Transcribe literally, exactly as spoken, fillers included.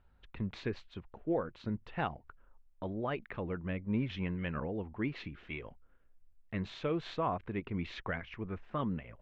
consists of quartz and talc, a light-colored magnesian mineral of greasy feel, and so soft that it can be scratched with a thumbnail.